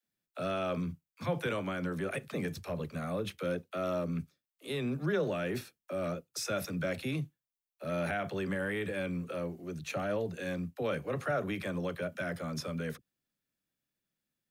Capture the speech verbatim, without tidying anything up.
Um, hope they don't mind the reveal. I think it's public knowledge, but um, in real life, uh, Seth and Becky, uh, happily married and uh, with a child. And boy, what a proud weekend to look at, back on someday.